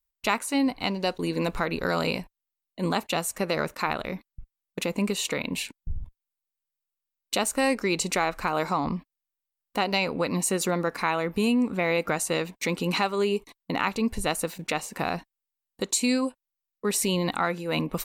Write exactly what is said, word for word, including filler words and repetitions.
Jackson ended up leaving the party early and left Jessica there with Kyler, which I think is strange. Jessica agreed to drive Kyler home. That night, witnesses remember Kyler being very aggressive, drinking heavily, and acting possessive of Jessica. The two were seen arguing before